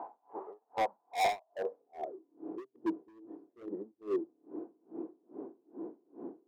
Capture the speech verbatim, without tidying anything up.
from R S I. This is the injury.